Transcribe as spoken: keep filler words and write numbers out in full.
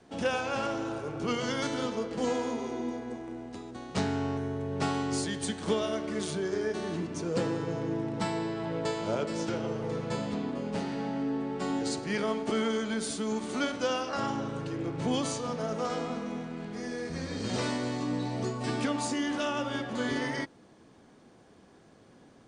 Car un peu de repos, si tu crois que j'ai eu tort, attends. Respire un peu le souffle d'air qui me pousse en avant. C'est comme si j'avais pris